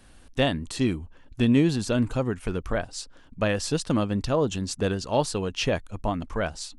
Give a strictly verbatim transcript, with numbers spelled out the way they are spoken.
Then, too, the news is uncovered for the press by a system of intelligence that is also a check upon the press.